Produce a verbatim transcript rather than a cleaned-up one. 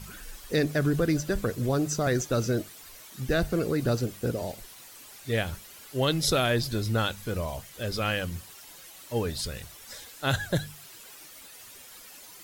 And everybody's different. One size doesn't, definitely doesn't fit all. Yeah. One size does not fit all, as I am always saying. Uh,